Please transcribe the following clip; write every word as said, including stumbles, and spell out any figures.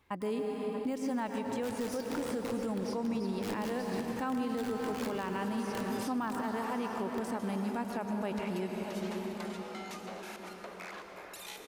आदै नेर्सोना बिब्दियाव जोबोद गोसो गुदुं गमिनि आरो गावनि लोगोफोरखौ लानानै समाज आरो हारिखौ फोसाबनायनि बाथ्रा बुंबाय थायो।